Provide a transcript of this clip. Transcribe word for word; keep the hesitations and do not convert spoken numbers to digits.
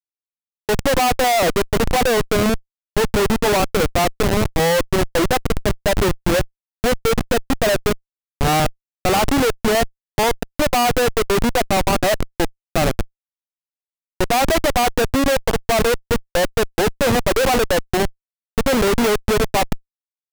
उसके बाद जो पुलिस वाले होते हैं वो चोरी को वहाँ से हटाते हैं और जो महिला पुलिस होती है वो चोरी से अच्छी तरह से तलाशी लेती है और उसके बाद जो चोरी का सामान है उसको उतारने के बाद जब भी वो पुलिस वाले बैग से खोलते हैं बड़े वाले बैग को, जो लेडी होती है